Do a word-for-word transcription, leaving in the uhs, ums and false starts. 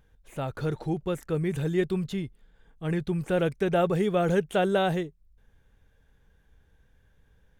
साखर खूपच कमी झालीये तुमची आणि तुमचा रक्तदाबही वाढत चालला आहे.